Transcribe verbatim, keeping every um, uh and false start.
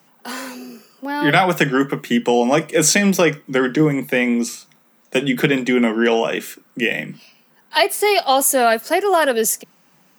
Um, well, you're not with a group of people, and like it seems like they're doing things that you couldn't do in a real life game. I'd say also I've played a lot of escape